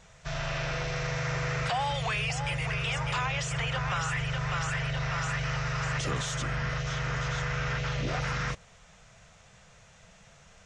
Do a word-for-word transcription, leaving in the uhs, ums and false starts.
Always in an impious state of mind. Testing.